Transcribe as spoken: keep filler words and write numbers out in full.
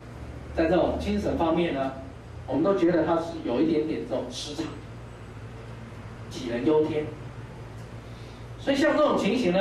在这种精神方面呢，我们都觉得他是有一点点这种失常，杞人忧天。所以像这种情形呢。